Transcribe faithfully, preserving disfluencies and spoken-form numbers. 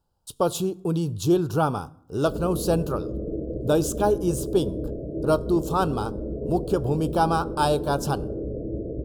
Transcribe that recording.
त्यसपछि उनी jail drama Lucknow central, the sky is pink र तुफानमा मुख्य भूमिकामा आएका छन्।